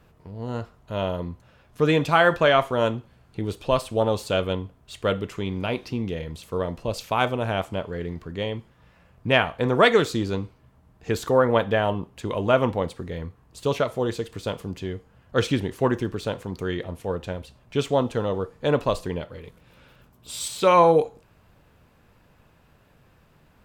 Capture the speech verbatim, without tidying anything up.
Um, for the entire playoff run, he was plus one oh seven, spread between nineteen games for around plus five and a half net rating per game. Now, in the regular season, his scoring went down to eleven points per game. Still shot forty-six percent from two, or excuse me, forty-three percent from three on four attempts. Just one turnover and a plus three net rating. So